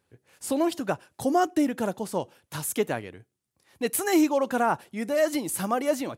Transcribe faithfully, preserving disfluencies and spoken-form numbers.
その人が困っているからこそ助けてあげる。で、常日頃からユダヤ人、サマリア人は